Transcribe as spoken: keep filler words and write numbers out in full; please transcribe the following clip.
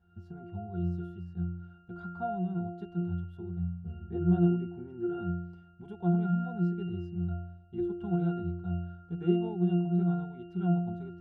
쓰는 경우가 있을 수 있어요. 근데 카카오는 어쨌든 다 접속을 해요. 음. 웬만한 우리 국민들은 무조건 하루에 한 번은 쓰게 돼 있습니다. 이게 소통을 해야 되니까. 근데 네이버 그냥 검색 안 하고 이틀에 한 번 검색해도